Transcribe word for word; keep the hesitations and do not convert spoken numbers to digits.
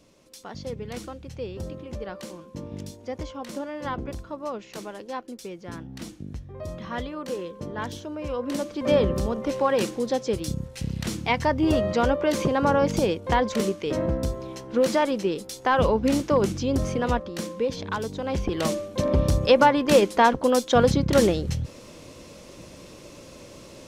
পাশের বেল আইকনটিতে একটি ক্লিক দিয়ে রাখুন যাতে সব ধরনের আপডেট খবর সবার আগে আপনি পেয়ে যান। ঢালিউডের লাস্যময়ী অভিনেত্রীদের মধ্যে পড়ে পূজা চেরি। একাধিক জনপ্রিয় সিনেমা রয়েছে তার ঝুলিতে। রোজার ঈদে তার অভিনীত জিন সিনেমাটি বেশ আলোচনায় ছিল। এবার ঈদে তার কোনো চলচ্চিত্র নেই।